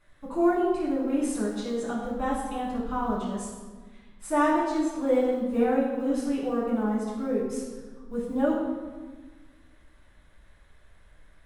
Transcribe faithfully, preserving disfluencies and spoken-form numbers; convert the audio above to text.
According to the researches of the best anthropologists, savages live in very loosely organized groups with no